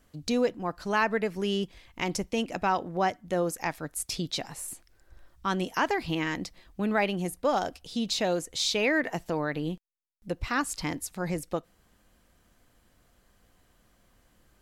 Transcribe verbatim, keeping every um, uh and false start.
do it more collaboratively and to think about what those efforts teach us. On the other hand, when writing his book, he chose shared authority, the past tense, for his book.